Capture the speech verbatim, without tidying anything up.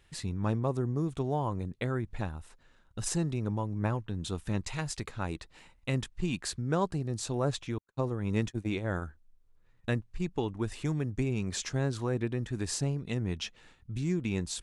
My mother moved along an airy path, ascending among mountains of fantastic height, and peaks melting in celestial coloring into the air, and peopled with human beings translated into the same image, beauty and